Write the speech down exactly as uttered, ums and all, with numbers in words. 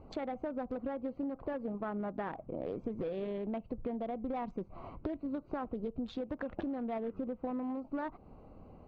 Çərəsi Azadlıq Radiosu nöqtə az ünvanına da e, siz e, məktub göndərə bilərsiniz. dörd yüz otuz altı yetmiş yeddi qırx iki nömrəli telefonumuzla